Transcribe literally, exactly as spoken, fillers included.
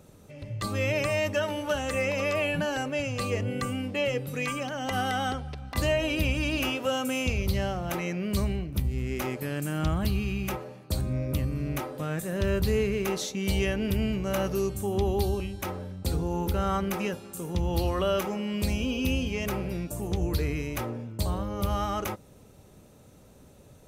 വേഗം വരേണമേ എൻ്റെ പ്രിയ ദൈവമേ, ഞാനെന്നും ഏകനായി അന്യൻ പരദേശിയെന്നതുപോൽ ലോകാന്ത്യത്തോളവും നീ എൻ കൂടെ